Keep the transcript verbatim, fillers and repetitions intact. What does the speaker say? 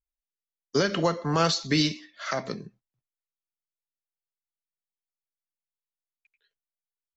Let what must be, happen.